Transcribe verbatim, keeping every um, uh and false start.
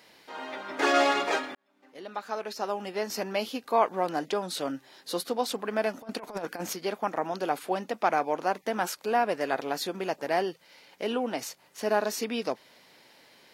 El embajador estadounidense en México, Ronald Johnson, sostuvo su primer encuentro con el canciller Juan Ramón de la Fuente para abordar temas clave de la relación bilateral. El lunes será recibido